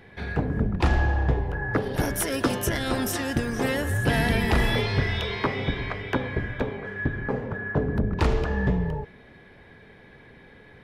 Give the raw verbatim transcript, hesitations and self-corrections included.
I'll take you down to the river.